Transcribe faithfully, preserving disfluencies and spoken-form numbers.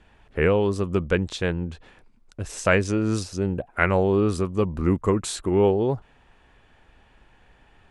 tales of the bench and assizes and annals of the Bluecoat School.